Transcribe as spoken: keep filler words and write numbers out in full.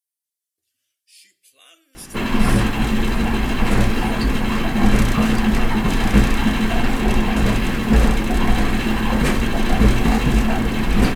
She plunged.